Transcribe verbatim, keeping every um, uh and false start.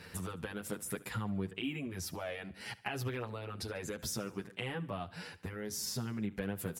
the benefits that come with eating this way. And as we're going to learn on today's episode with Amber, there is so many benefits